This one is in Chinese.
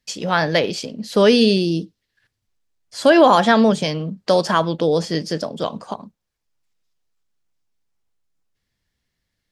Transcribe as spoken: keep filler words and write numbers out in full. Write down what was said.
喜欢的类型，所以，所以我好像目前都差不多是这种状况。